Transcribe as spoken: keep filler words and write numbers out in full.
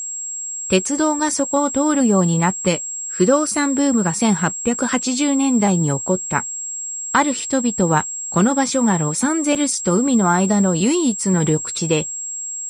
鉄道がそこを通るようになって、不動産ブームがせんはっぴゃくはちじゅうねんだいに起こった。ある人々は、この場所がロサンゼルスと海の間の唯一の緑地で、